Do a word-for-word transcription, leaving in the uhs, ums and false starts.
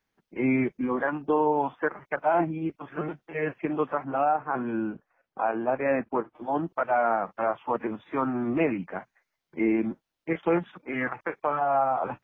eh, logrando ser rescatadas y posiblemente siendo trasladadas al, al área de Puerto Montt para, para su atención médica. Eh, eso es eh, respecto a, a las